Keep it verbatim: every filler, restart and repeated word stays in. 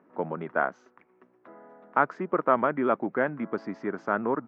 komunitas. Aksi pertama dilakukan di pesisir Sanur